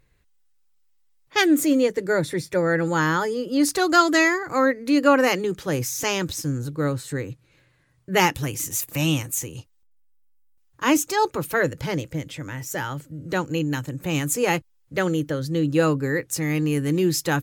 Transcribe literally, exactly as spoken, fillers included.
Hadn't seen you at the grocery store in a while. You, you still go there, or do you go to that new place, Sampson's Grocery? That place is fancy. I still prefer the penny pincher myself. Don't need nothing fancy. I don't eat those new yogurts or any of the new stuff